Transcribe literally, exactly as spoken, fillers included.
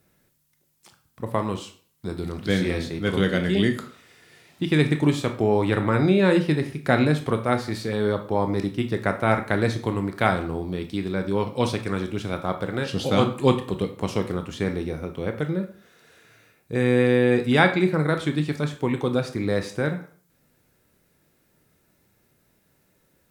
Προφανώς δεν τον ενθουσίασε. Δεν, δεν το έκανε κλικ. Είχε δεχτεί κρούσεις από Γερμανία, είχε δεχτεί καλές προτάσεις από Αμερική και Κατάρ, καλές οικονομικά εννοούμε εκεί, δηλαδή ό, όσα και να ζητούσε θα τα έπαιρνε, ό,τι ποσό και να τους έλεγε θα το έπαιρνε. Ε, οι Άγγλοι είχαν γράψει ότι είχε φτάσει πολύ κοντά στη Λέστερ.